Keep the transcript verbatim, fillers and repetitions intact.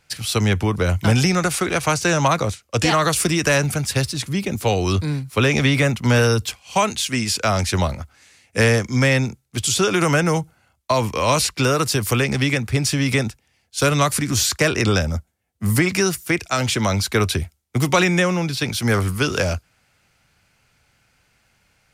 som jeg burde være. Men lige nu, der føler jeg faktisk, det er meget godt. Og det er ja. nok også fordi, at der er en fantastisk weekend forude. Mm. Forlænget weekend med tonsvis af arrangementer. Øh, men hvis du sidder og lytter med nu, og også glæder dig til forlænget weekend, pinse weekend, så er det nok, fordi du skal et eller andet. Hvilket fedt arrangement skal du til? Nu kan vi bare lige nævne nogle af de ting, som jeg ved er...